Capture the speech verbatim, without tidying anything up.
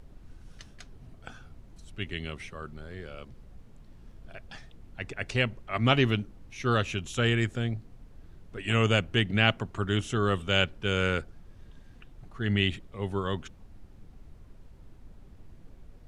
Speaking of Chardonnay, uh, I, I can't, I'm not even sure I should say anything, but you know that big Napa producer of that uh, creamy over oak